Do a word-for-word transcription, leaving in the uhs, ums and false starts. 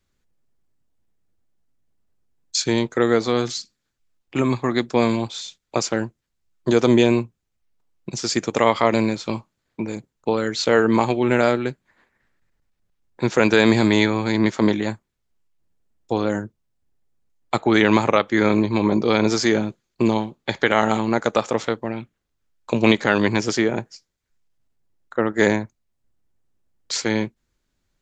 Sí, creo que eso es lo mejor que podemos hacer. Yo también necesito trabajar en eso, de poder ser más vulnerable en frente de mis amigos y mi familia, poder acudir más rápido en mis momentos de necesidad, no esperar a una catástrofe para comunicar mis necesidades. Creo que sí,